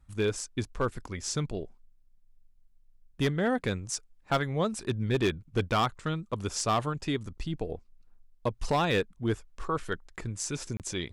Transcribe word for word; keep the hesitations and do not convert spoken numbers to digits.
This is perfectly simple. The Americans, having once admitted the doctrine of the sovereignty of the people, apply it with perfect consistency.